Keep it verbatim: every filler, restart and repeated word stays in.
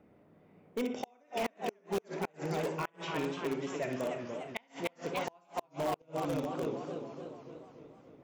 Imported capital goods prices were unchanged in December, as was the cost of modern vehicles.